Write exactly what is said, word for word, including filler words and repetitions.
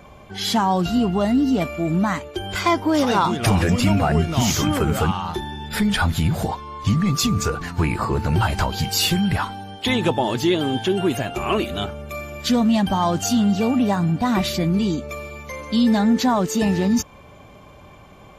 少一文也不卖，太贵了。众人听完议论纷纷，非常疑惑，一面镜子为何能卖到一千两？这个宝镜珍贵在哪里呢？这面宝镜有两大神力，一能照见人